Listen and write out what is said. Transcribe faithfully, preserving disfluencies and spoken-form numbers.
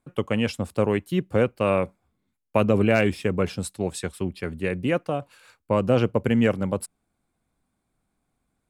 то, конечно, второй тип– это подавляющее большинство всех случаев диабета. По, даже по примерным оценкам,